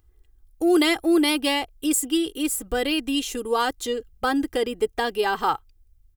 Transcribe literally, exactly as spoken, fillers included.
हुनै हुनै गै इसगी इस ब'रे दी शुरुआत च बंद करी दित्ता गेआ हा।